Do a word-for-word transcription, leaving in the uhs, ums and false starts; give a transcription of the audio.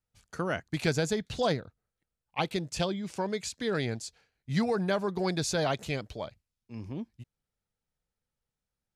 Correct. Because as a player, I can tell you from experience, you are never going to say, I can't play. Mm-hmm.